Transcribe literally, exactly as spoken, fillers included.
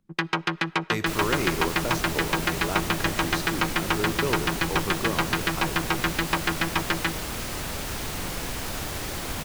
A parade or festival on a Latin country street under a building overgrown with ivy.